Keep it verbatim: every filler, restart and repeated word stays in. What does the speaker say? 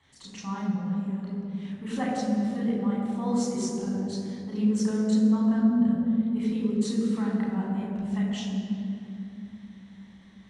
To trifle, he added, reflecting that Philip might falsely suppose that he was going to knock under if he were too frank about the imperfection.